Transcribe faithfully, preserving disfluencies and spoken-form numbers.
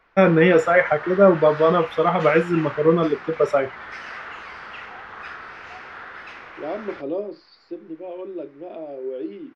ان هي سايحه كده، وببقى انا بصراحه بعز المكرونه اللي بتبقى سايحه. يا عم خلاص، سيبني بقى اقول لك بقى وعيد.